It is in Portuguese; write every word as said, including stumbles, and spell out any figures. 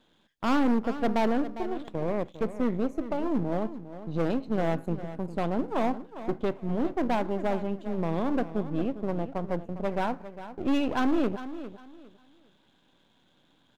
Ah, não tô trabalhando porque não quer, porque serviço tem um monte. Gente, não é assim que funciona, não. Porque muitas das vezes a gente manda currículo, né, quando tá desempregado. E, amigo,